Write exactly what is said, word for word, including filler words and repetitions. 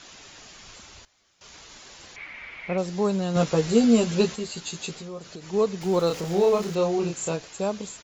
разбойное нападение две тысячи четвёртый год город вологда улица октябрьская